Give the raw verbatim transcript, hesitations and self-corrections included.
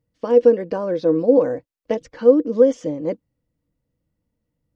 five hundred dollars or more. That's code LISTEN at